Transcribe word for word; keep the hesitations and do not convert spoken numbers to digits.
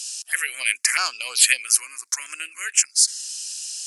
Everyone in town knows him as one of the prominent merchants.